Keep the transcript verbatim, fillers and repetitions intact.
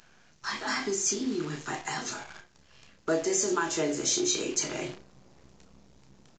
Like, I haven't seen you in forever. But this is my transition shade today.